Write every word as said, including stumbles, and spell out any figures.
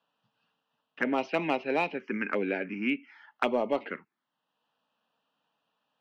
كما سمى ثلاثة من أولاده أبا بكر